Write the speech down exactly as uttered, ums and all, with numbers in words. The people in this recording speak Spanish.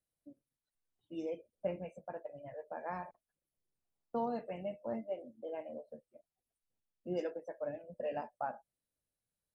pide tres meses para terminar de pagar. Todo depende, pues, de, de la negociación y de lo que se acuerden entre las partes.